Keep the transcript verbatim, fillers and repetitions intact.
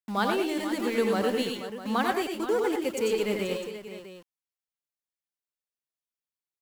மலையிலிருந்து விழும் அருவி மனதை குதூகலிக்க செய்கிறதே.